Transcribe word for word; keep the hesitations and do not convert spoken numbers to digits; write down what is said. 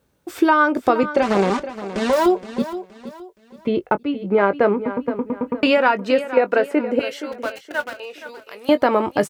फ्लाङ्ग् पवित्रवनं लो इति अपि ज्ञातं राज्यस्य प्रसिद्धेषु पवित्रवनेषु अन्यतमम् अस्ति।